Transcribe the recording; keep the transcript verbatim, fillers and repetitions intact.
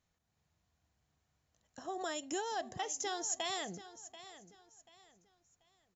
Oh my god, Bastion Sen!